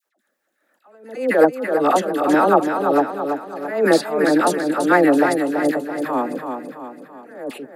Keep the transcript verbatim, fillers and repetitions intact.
Viidellä vuodella asuntoamme alapuolella Reimesholmen asunto nainen lähti haamu.